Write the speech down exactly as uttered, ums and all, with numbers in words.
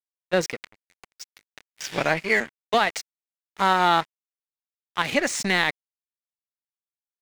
It does get that's what I hear. But uh, I hit a snag.